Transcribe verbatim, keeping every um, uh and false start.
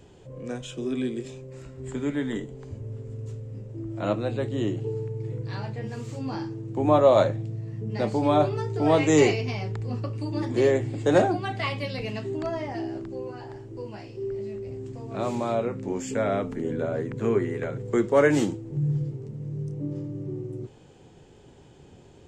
না, শুধু লিলি। শুধু লিলি। আর আপনারটা কি? আমারটার নাম পুমা। পুমা রয় না পুমা পুমা দে। হ্যাঁ পুমা দে। তাই পুমা টাইটেল লাগে না, পুমা পুমা পুমাই। আমার পোষা বিলাই ধইরা কই পড়েনি।